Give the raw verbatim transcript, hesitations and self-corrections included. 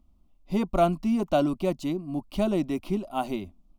हे प्रांतीय तालुक्याचे मुख्यालय देखील आहे.